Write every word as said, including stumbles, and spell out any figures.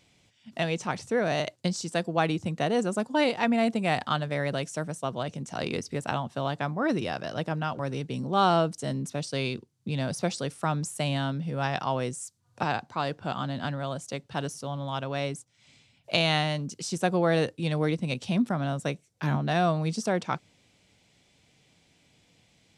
And we talked through it. And she's like, why do you think that is? I was like, well, I, I mean, I think I, on a very like surface level, I can tell you it's because I don't feel like I'm worthy of it. Like I'm not worthy of being loved. And especially, you know, especially from Sam, who I always uh, probably put on an unrealistic pedestal in a lot of ways. And she's like, well, where, you know, where do you think it came from? And I was like, I don't know. And we just started talking.